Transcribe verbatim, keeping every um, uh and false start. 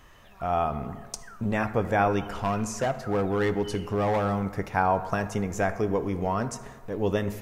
um, Napa Valley concept where we're able to grow our own cacao, planting exactly what we want, that will then